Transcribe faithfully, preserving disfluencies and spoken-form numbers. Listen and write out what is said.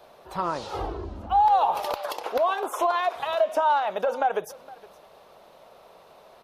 Time. Oh! One slap at a time. It doesn't matter if it's